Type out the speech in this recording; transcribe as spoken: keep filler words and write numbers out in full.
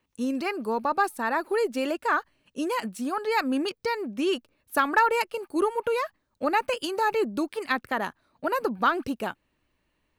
ᱤᱧᱨᱮᱱ ᱜᱚᱼᱵᱟᱵᱟ ᱥᱟᱨᱟ ᱜᱷᱩᱲᱤ ᱡᱮᱞᱮᱠᱟ ᱤᱧᱟᱹᱜ ᱡᱤᱭᱚᱱ ᱨᱮᱭᱟᱜ ᱢᱤᱢᱤᱫᱴᱟᱝ ᱫᱤᱠ ᱥᱟᱢᱲᱟᱣ ᱨᱮᱭᱟᱜ ᱠᱤᱱ ᱠᱩᱨᱩᱢᱩᱴᱩᱭᱟ ᱚᱱᱟᱛᱮ ᱤᱧ ᱫᱚ ᱟᱹᱰᱤ ᱫᱩᱠᱤᱧ ᱟᱴᱠᱟᱨᱟ ᱾ ᱚᱱᱟ ᱫᱚ ᱵᱟᱝ ᱴᱷᱤᱠᱟ ᱾